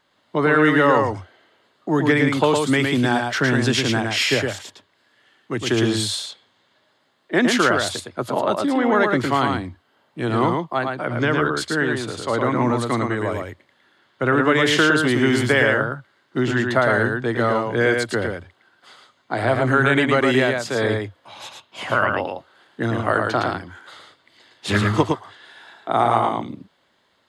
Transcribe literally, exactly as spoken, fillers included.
Well, there, well, there we go. go. We're, We're getting, getting close, close to making that transition, that shift, which, which is interesting. interesting. That's, all, that's, that's the only word I can find. find. You know, you know I, I've, I've never experienced this, so I don't know what it's going to be like. like. But everybody, everybody assures me who's there, who's retired, they go, it's good. I haven't heard anybody yet say, horrible, you know, hard time. You know? um,